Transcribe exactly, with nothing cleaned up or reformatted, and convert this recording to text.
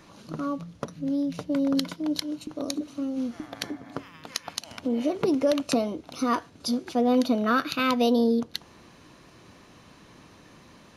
I'll be thinking teachable. It should be good to have to, for them to not have any